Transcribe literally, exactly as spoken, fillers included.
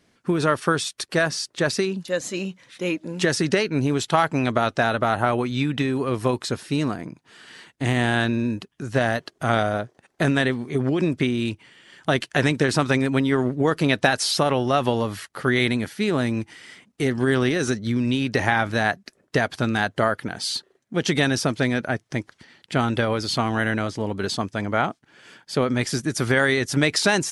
Who was our first guest, Jesse? Jesse Dayton. Jesse Dayton. He was talking about that, about how what you do evokes a feeling, and that uh, and that it, it wouldn't be like, I think there's something that when you're working at that subtle level of creating a feeling, it really is that you need to have that depth and that darkness, which again is something that I think John Doe as a songwriter knows a little bit of something about. So it makes it, it's a very, it makes sense